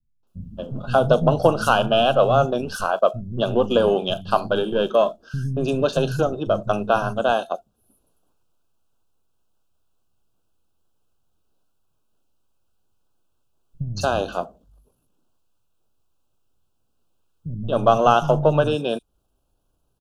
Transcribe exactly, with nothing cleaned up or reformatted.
แต่บางคนขายแมสแต่ว่าเน้นขายแบบอย่างรวดเร็วเงี้ยทำไปเรื่อยๆก็จริงๆก็ใช้เครื่องที่แบบกลางๆก็ได้ครับใช่ครับอย่างบางร้านเขาก็ไม่ได้เน้น